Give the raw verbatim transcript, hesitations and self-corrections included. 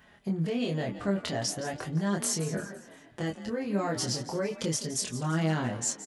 In vain I protest that I could not see her. That three yards is a great distance to my eyes.